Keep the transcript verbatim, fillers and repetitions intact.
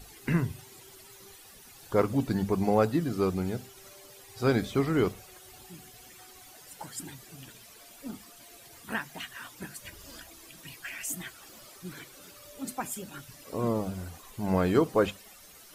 Каргу-то не подмолодили заодно, нет? Смотри, все жрет. Вкусно. Правда, просто прекрасно. Спасибо. А, мое почти